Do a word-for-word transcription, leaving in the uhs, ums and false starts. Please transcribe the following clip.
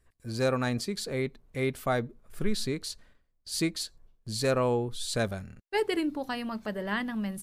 zero nine six eight, eight five three six, six zero seven. Pwede rin po kayong magpadala ng mensahe